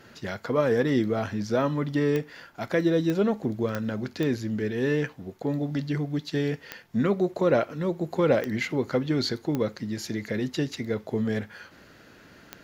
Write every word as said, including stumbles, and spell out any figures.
yakabaye areba izamu rye akagerageza no kurwana guteza imbere ubukungu bw'igihugu cye no gukora no gukora ibishoboka byose kubaka igisirikare cye kigakomera.